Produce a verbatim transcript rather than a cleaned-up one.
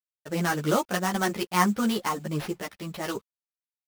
ఇరవై నాలుగులో ప్రధానమంత్రి యాంటోనీ ఆల్బనీసీ ప్రకటించారు.